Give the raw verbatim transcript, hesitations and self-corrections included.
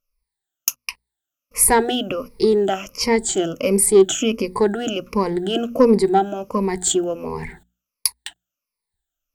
Samidoh, Indah, Churchill, Mca Tricky kod Willy Paul gin kuom jomamoko machiwo mor.